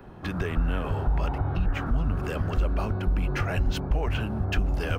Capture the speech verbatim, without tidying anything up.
did they know, but each one of them was about to be transported to their